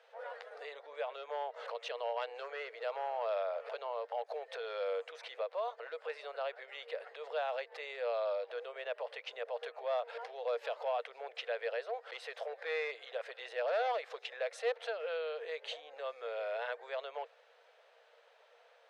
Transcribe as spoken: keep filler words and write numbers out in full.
Et le gouvernement, quand il y en aura un nommé, évidemment, euh, prenant en compte euh, tout ce qui ne va pas, le président de la République devrait arrêter euh, de nommer n'importe qui, n'importe quoi pour euh, faire croire à tout le monde qu'il avait raison. Il s'est trompé, il a fait des erreurs, il faut qu'il l'accepte euh, et qu'il nomme euh, un gouvernement